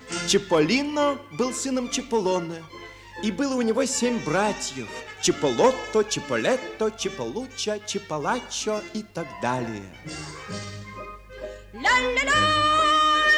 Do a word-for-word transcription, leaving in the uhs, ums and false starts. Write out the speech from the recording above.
Чиполлино был сыном Чиполлоне, и было у него семь братьев. Чиполлотто, Чиполлетто, Чиполлуччо, Чиполлаччо и так далее. Ля-ля-ля!